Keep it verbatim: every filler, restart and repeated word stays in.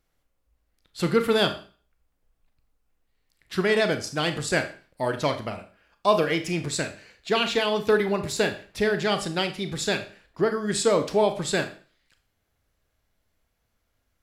So good for them. Tremaine Edmonds, nine percent. Already talked about it. Other, eighteen percent. Josh Allen, thirty-one percent. Taron Johnson, nineteen percent. Gregory Rousseau, twelve percent.